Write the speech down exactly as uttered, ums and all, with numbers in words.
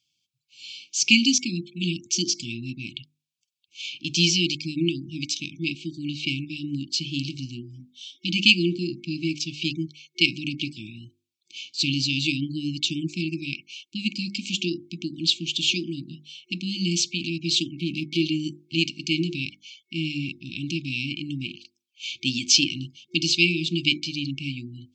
Skiltet skal op på lang tids gravearbejde. I disse og de kommende år har vi travlt med at få rullet fjernvarme ud til hele Hvidovre, og det kan ikke undgå at påvirke trafikken der, hvor der bliver gravet. Således også i området ved Tårnfalkevej, hvor vi godt kan forstå beboernes frustration over, at både lastbiler og personbiler bliver ledt af denne vej øh, og andre veje end normalt. Det er irriterende, men desværre også nødvendigt i en periode.